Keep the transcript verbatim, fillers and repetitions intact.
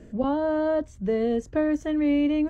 What's this person reading?